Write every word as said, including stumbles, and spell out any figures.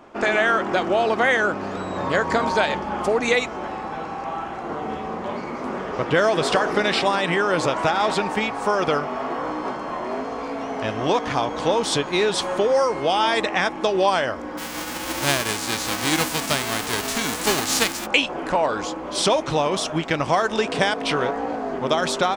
That air, that wall of air. Here comes that forty-eight. But Darrell, the start-finish line here is a thousand feet further. And look how close it is, four wide at the wire. That is just a beautiful thing right there. Two, four, six, eight cars. So close, we can hardly capture it with our stop.